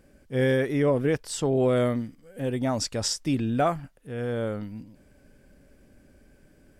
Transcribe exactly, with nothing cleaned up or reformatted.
Eh, I övrigt så eh, är det ganska stilla. Eh,